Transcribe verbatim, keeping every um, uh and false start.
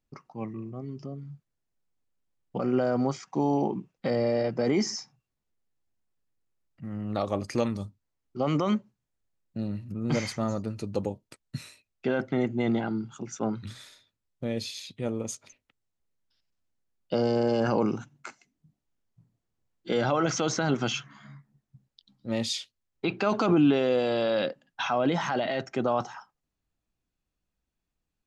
نيويورك ولا لندن ولا موسكو؟ آه باريس. مم، لا غلط، لندن. لندن. مم، لندن اسمها مدينة الضباب. كده اتنين اتنين يا عم، خلصان. ماشي يلا اسأل. آه هقول لك آه هقول لك سؤال سهل فشخ. ماشي. ايه الكوكب اللي حواليه حلقات كده واضحة؟